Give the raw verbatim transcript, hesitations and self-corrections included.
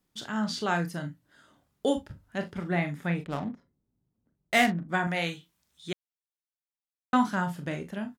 aansluiten op het probleem van je klant en waarmee jij kan gaan verbeteren.